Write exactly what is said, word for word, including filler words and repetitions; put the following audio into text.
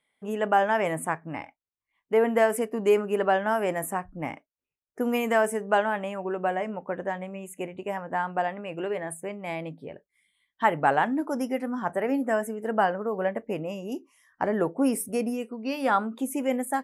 ගිහිල්ලා බලනවා වෙනසක් නැහැ. දෙවෙනි දවසෙත් උදේම ගිහිල්ලා බලනවා වෙනසක් නැහැ. තුන්වෙනි දවසෙත් බලනවා අනේ ඔයගොල්ලෝ බලයි මොකටද අනේ මේ ඉස්කෙරි ටික හැමදාම බලන්නේ මේගොල්ලෝ වෙනස් වෙන්නේ නැහනේ කියලා. හරි බලන්නකො දිගටම හතරවෙනි දවසේ විතර බලනකොට ඔයගලන්ට පෙනෙයි අර ලොකු ඉස්ගෙඩියෙකුගේ යම් කිසි වෙනසක්